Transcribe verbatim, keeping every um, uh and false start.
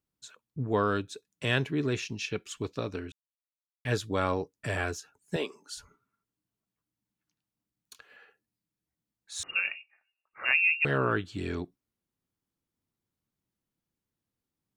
words, and relationships with others, as well as things. So, where are you?